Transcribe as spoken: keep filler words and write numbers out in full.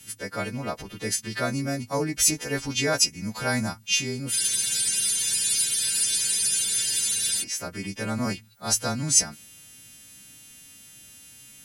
pe care nu l-a putut explica nimeni, au lipsit refugiații din Ucraina și ei nu stabilite la noi. Asta nu înseamnă